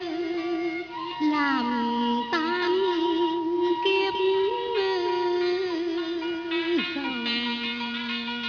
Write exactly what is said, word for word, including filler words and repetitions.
làm tan kiếp